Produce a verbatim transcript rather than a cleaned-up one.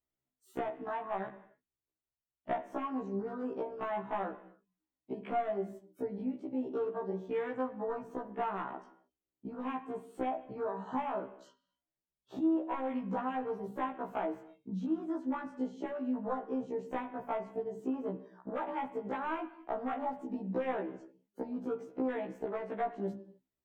set my heart. That song is really in my heart, because for you to be able to hear the voice of God, you have to set your heart. He already died as a sacrifice. Jesus wants to show you what is your sacrifice for the season. What has to die and what has to be buried for you to experience the resurrection.